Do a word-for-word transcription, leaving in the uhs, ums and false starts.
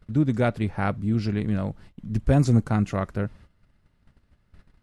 do the gut rehab. Usually, you know, it depends on the contractor.